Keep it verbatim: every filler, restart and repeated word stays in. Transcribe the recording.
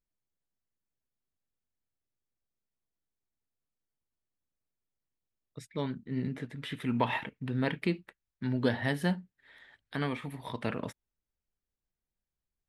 اصلا ان انت تمشي في البحر بمركب مجهزة، انا بشوفه خطر اصلا.